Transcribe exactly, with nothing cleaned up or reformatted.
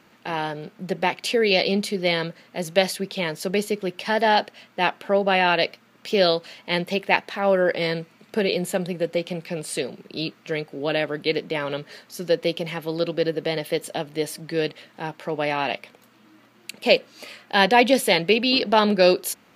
um, the bacteria into them as best we can. So basically cut up that probiotic pill and take that powder and put it in something that they can consume, eat, drink, whatever, get it down them so that they can have a little bit of the benefits of this good uh, probiotic. Okay, uh, DigestZen, baby bum goats.